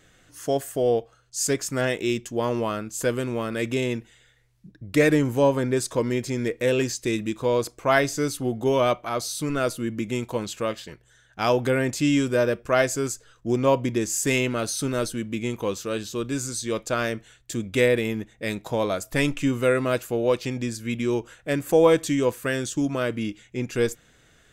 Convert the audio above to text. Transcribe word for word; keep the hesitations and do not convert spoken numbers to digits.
four four six nine eight one one seven one. Again, get involved in this community in the early stage, because prices will go up as soon as we begin construction. I will guarantee you that the prices will not be the same as soon as we begin construction. So this is your time to get in and call us. Thank you very much for watching this video, and forward to your friends who might be interested.